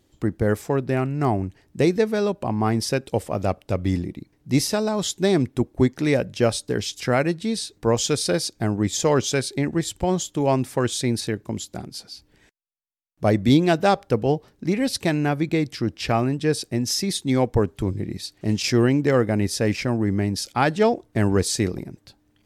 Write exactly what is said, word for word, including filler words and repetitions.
prepare for the unknown, they develop a mindset of adaptability. This allows them to quickly adjust their strategies, processes, and resources in response to unforeseen circumstances. By being adaptable, leaders can navigate through challenges and seize new opportunities, ensuring the organization remains agile and resilient.